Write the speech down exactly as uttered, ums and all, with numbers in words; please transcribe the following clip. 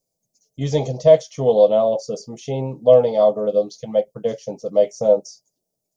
Using contextual analysis, machine learning algorithms can make predictions that make sense.